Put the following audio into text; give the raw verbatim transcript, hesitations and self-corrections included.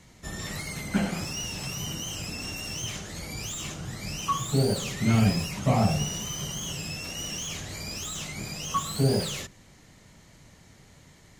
Four, nine, five. Four.